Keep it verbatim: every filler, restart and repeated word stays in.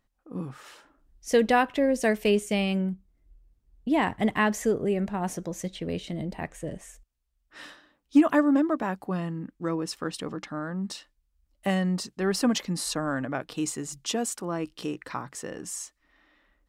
Oof. So doctors are facing, yeah, an absolutely impossible situation in Texas. You know, I remember back when Roe was first overturned, and there was so much concern about cases just like Kate Cox's.